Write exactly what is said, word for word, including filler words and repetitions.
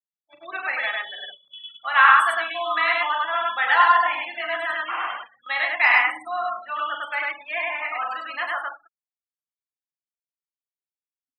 पूरा परिवार है। और आप सभी को मैं बहुत बड़ा थैंक यू देना चाहती हूँ, मेरे फैंस को जो सब्सक्राइब किए हैं और जो बिना